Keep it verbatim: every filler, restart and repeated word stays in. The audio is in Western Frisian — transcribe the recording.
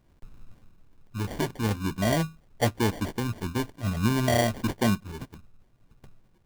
De software giet mei as de systeemprodukt in minimaal systeemliste.